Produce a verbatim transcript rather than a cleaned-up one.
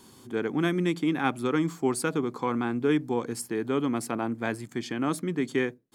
داره. اونم اینه که این ابزارها این فرصت رو به کارمندای با استعداد و مثلا وظیفه شناس میده که